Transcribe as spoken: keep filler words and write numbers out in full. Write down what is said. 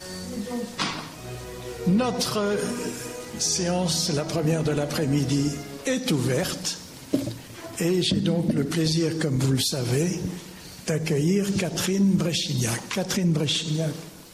Notre séance, la première de l'après-midi, est ouverte et j'ai donc le plaisir, comme vous le savez, d'accueillir Catherine Bréchignac. Catherine Bréchignac.